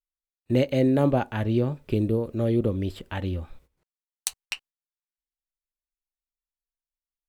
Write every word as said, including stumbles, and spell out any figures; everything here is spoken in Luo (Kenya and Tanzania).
Ne en namba ariyo kendo noyudo mich ariyo.